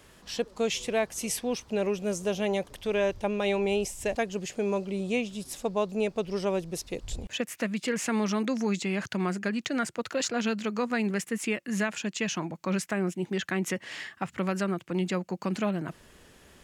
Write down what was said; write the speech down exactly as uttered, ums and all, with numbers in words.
Szybkość reakcji służb na różne zdarzenia, które tam mają miejsce, tak żebyśmy mogli jeździć swobodnie, podróżować bezpiecznie. Przedstawiciel samorządu w Łoździejach Tomasz Galiczynas podkreśla, że drogowe inwestycje zawsze cieszą, bo korzystają z nich mieszkańcy, a wprowadzono od poniedziałku kontrolę na